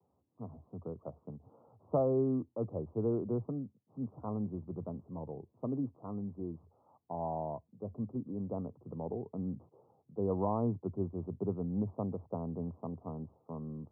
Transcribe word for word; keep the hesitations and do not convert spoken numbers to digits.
Oh, that's a great question. So, okay, so there, there are some, some challenges with the venture model. Some of these challenges are, they're completely endemic to the model, and they arise because there's a bit of a misunderstanding sometimes from